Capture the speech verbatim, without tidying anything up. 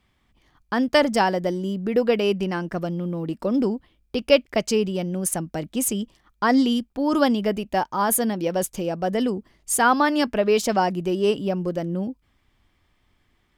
ಅಂತರ್ಜಾಲದಲ್ಲಿ ಬಿಡುಗಡೆ ದಿನಾಂಕವನ್ನು ನೋಡಿಕೊಂಡು ಟಿಕೆಟ್ ಕಚೇರಿಯನ್ನು ಸಂಪರ್ಕಿಸಿ, ಅಲ್ಲಿ ಪೂರ್ವನಿಗದಿತ ಆಸನ ವ್ಯವಸ್ಥೆಯ ಬದಲು ಸಾಮಾನ್ಯ ಪ್ರವೇಶವಾಗಿದೆಯೇ ಎಂಬುದನ್ನು